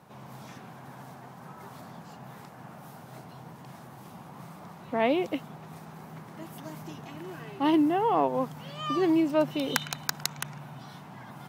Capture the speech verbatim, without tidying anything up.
Right? That's lefty and right. I know. You're gonna use both feet.